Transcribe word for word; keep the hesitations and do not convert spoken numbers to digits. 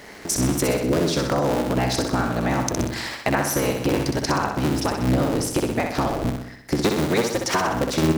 So he said, what is your goal when actually climbing a mountain? And I said, getting to the top. And he was like, no, it's getting back home. Because you can reach the top, but you